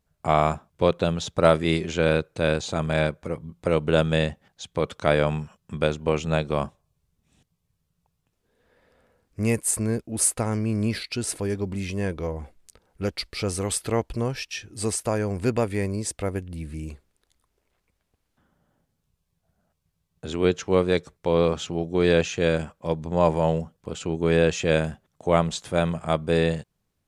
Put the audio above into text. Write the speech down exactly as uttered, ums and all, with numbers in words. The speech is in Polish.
a potem sprawi, że te same pro- problemy spotkają bezbożnego. Niecny ustami niszczy swojego bliźniego, lecz przez roztropność zostają wybawieni sprawiedliwi. Zły człowiek posługuje się obmową, posługuje się kłamstwem, aby